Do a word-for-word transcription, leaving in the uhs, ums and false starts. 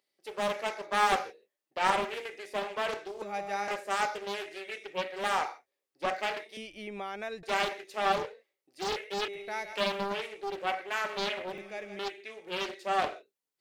वर्षक बाद डार्विन दिसंबर दू हजार सात में जीवित भेटला, जखन कि ई मानल जाइत छल जे एकटा कैनोइंग दुर्घटना में हुनकर मृत्यु भेल छल।